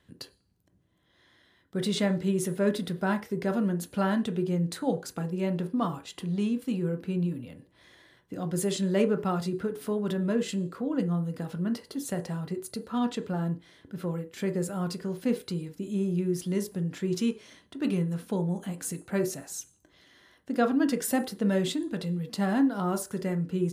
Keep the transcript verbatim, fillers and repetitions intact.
British M Ps have voted to back the government's plan to begin talks by the end of March to leave the European Union. The opposition Labour Party put forward a motion calling on the government to set out its departure plan before it triggers Article fifty of the E U's Lisbon Treaty to begin the formal exit process. The government accepted the motion, but in return asked that M Ps